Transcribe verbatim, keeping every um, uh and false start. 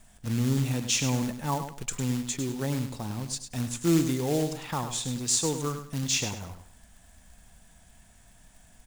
The moon had shone out between two rain clouds and threw the old house into silver and shadow.